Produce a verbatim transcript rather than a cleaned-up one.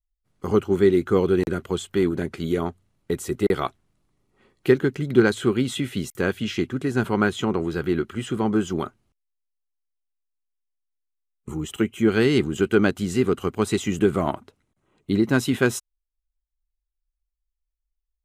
retrouver les coordonnées d'un prospect ou d'un client, et cetera. Quelques clics de la souris suffisent à afficher toutes les informations dont vous avez le plus souvent besoin. Vous structurez et vous automatisez votre processus de vente. Il est ainsi facile